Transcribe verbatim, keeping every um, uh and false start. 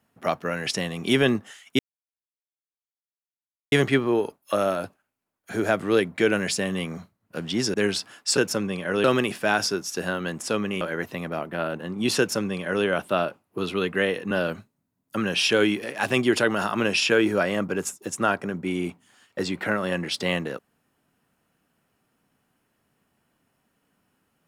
proper understanding. Even even people uh, who have really good understanding of Jesus. There's said something earlier, so many facets to him and so many everything about God. And you said something earlier I thought was really great. And uh, I'm going to show you, I think you were talking about how I'm going to show you who I am, but it's it's not going to be as you currently understand it.